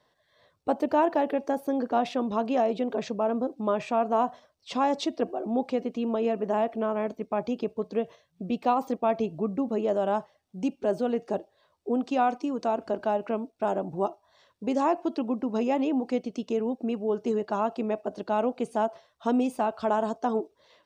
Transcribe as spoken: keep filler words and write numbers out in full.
पत्रकार कार्यकर्ता संघ का संभागीय आयोजन का शुभारंभ। मां शारदा छायाचित्र पर मुख्य अतिथि मैहर विधायक नारायण त्रिपाठी के पुत्र विकास त्रिपाठी गुड्डू भैया द्वारा दीप प्रज्वलित कर उनकी आरती उतार कर कार्यक्रम प्रारंभ हुआ। विधायक पुत्र गुड्डू भैया ने मुख्य अतिथि के रूप में बोलते हुए कहा कि मैं पत्रकारों के साथ हमेशा खड़ा रहता हूं।